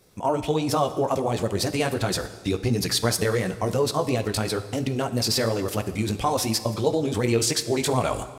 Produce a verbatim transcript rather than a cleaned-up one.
are employees of or otherwise represent the advertiser. The opinions expressed therein are those of the advertiser and do not necessarily reflect the views and policies of Global News Radio six forty Toronto.